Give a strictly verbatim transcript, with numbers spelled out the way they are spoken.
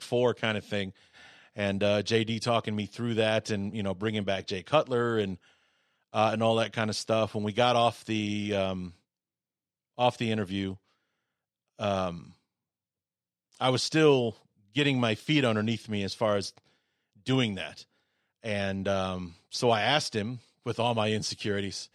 four kind of thing. And uh, J D talking me through that and, you know, bringing back Jay Cutler and uh, and all that kind of stuff. When we got off the um, off the interview, um, I was still getting my feet underneath me as far as doing that. And um, so I asked him, with all my insecurities,